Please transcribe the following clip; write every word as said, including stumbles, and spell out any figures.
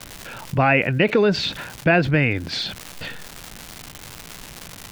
by Nicholas Basmanes.